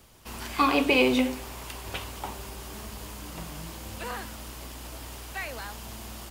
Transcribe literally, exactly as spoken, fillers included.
Ai, beijo.